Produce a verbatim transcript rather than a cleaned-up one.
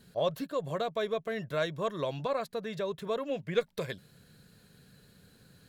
ଅଧିକ ଭଡ଼ା ପାଇବା ପାଇଁ ଡ୍ରାଇଭର ଲମ୍ବା ରାସ୍ତା ଦେଇ ଯାଉଥିବାରୁ ମୁଁ ବିରକ୍ତ ହେଲି।